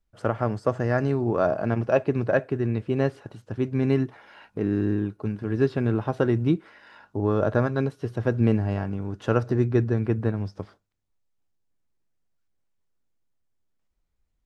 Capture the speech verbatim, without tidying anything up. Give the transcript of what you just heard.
بصراحة يا مصطفى يعني، وأنا متأكد متأكد إن في ناس هتستفيد من ال الكونفرزيشن اللي حصلت دي، وأتمنى الناس تستفاد منها يعني. واتشرفت بيك جدا جدا يا مصطفى.